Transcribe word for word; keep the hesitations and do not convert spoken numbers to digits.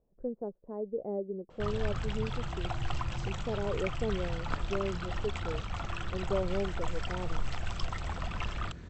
Princess tied the egg in the corner of her handkerchief and set out with Sunrise, wearing her sister, and go home to her father.